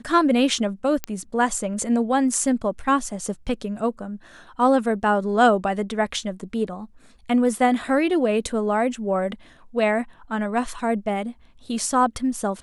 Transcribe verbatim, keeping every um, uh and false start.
The combination of both these blessings in the one simple process of picking oakum, Oliver bowed low by the direction of the beadle, and was then hurried away to a large ward, where, on a rough hard bed, he sobbed himself